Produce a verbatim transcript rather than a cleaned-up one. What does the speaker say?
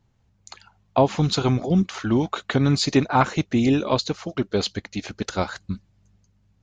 Auf unserem Rundflug können Sie den Archipel aus der Vogelperspektive betrachten.